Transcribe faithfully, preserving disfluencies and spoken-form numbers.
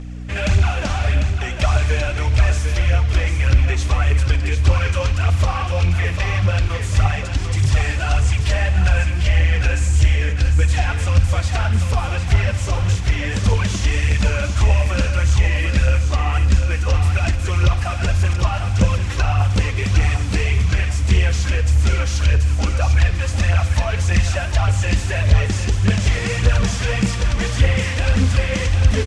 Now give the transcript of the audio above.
Egal wer du bist, wir bringen dich weit. Mit Geduld und Erfahrung, wir nehmen uns Zeit. Die Trainer, sie kennen jedes Ziel. Mit Herz und Verstand fahren wir zum Spiel. Durch jede Kurve, durch jede Bahn. Mit uns bleibst du locker, bleibst entspannt und klar. Wir gehen den Weg mit dir Schritt für Schritt. Und am Ende ist der Erfolg sicher, das ist der Hit. Mit jedem Schritt, mit jedem Dreh.